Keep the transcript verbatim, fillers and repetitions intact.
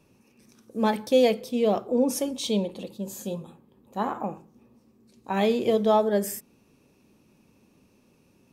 Marquei aqui, ó, um centímetro aqui em cima, tá? Ó. Aí, eu dobro as...